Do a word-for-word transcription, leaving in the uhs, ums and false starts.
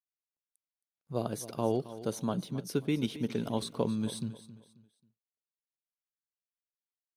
Wahr ist auch, dass manche mit zu wenig Mitteln auskommen müssen.